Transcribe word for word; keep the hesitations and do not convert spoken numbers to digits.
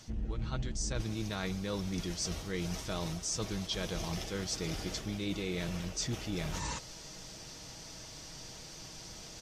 one hundred seventy-nine millimeters of rain fell in southern Jeddah on Thursday between eight A M and two P M